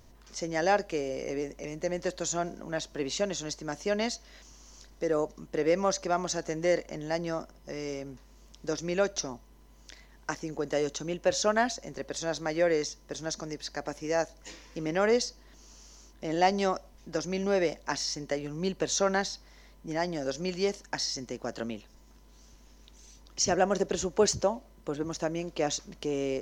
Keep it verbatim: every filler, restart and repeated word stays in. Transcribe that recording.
señalar que evidentemente estos son unas previsiones, son estimaciones, pero prevemos que vamos a atender en el año eh, dos mil ocho a cincuenta y ocho mil personas, entre personas mayores, personas con discapacidad y menores, en el año dos mil nueve a sesenta y un mil personas y en el año dos mil diez a sesenta y cuatro mil. Si hablamos de presupuesto, pues vemos también que, que